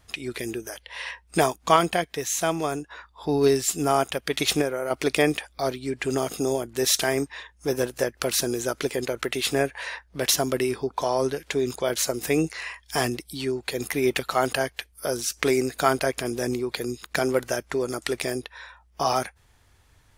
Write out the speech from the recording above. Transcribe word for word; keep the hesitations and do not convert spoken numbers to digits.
you can do that. Now, contact is someone who is not a petitioner or applicant, or you do not know at this time whether that person is applicant or petitioner, but somebody who called to inquire something, and you can create a contact as plain contact, and then you can convert that to an applicant or